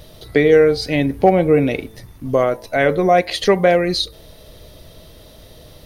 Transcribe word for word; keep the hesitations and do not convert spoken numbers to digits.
pears and pomegranate, but I would like strawberries